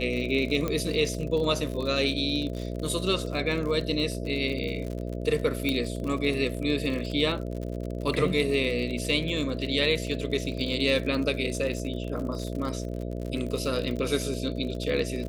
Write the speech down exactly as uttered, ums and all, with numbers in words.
eh, que, que es, es un poco más enfocada. Y nosotros acá en Uruguay tenés eh, tres perfiles, uno que es de fluidos y energía, otro okay. que es de diseño y materiales y otro que es ingeniería de planta, que esa es sí, ya más, más en cosas, en procesos industriales y ese